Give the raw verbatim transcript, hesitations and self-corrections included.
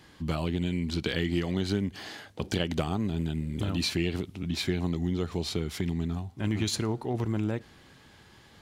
Belgen in, zitten eigen jongens in. Dat trekt aan. En, en ja. die, sfeer, die sfeer van de woensdag was uh, fenomenaal. En nu gisteren ook over mijn lijk.